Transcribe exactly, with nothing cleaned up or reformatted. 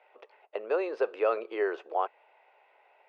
and millions of young ears want